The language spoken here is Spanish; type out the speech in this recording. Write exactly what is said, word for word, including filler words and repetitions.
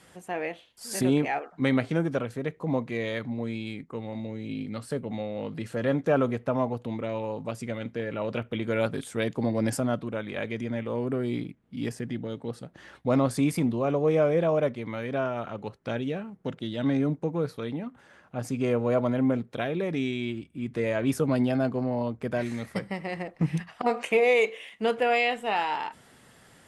a saber de lo Sí, que hablo. me imagino que te refieres como que es muy, como muy, no sé, como diferente a lo que estamos acostumbrados básicamente de las otras películas de Shrek, como con esa naturalidad que tiene el ogro y, y ese tipo de cosas. Bueno, sí, sin duda lo voy a ver ahora que me voy a ir a acostar ya, porque ya me dio un poco de sueño, así que voy a ponerme el tráiler y, y te aviso mañana cómo, qué tal me fue. Ok, no te vayas a,